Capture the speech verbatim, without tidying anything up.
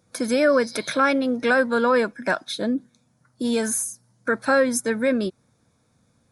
To deal with declining global oil production, he has proposed the Rimi.